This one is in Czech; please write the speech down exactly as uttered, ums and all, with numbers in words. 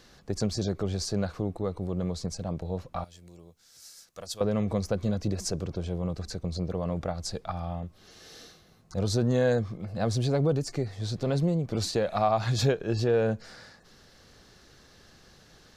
teď jsem si řekl, že si na chvilku jako od nemocnice dám pohov a že budu pracovat jenom konstantně na té desce, protože ono to chce koncentrovanou práci a rozhodně, já myslím, že tak bude vždycky, že se to nezmění prostě a že, že